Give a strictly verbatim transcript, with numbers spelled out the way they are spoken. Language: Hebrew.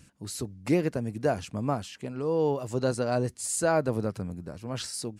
הוא סוגר את המקדש, ממש, כן? לא עבודה זרה לצד עבודת המקדש, ממש סוגר